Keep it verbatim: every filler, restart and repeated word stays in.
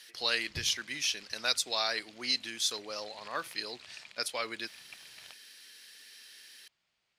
play distribution, and that's why we do so well on our field. That's why we did